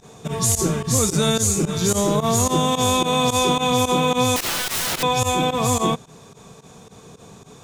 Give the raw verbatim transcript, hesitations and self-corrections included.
زنجان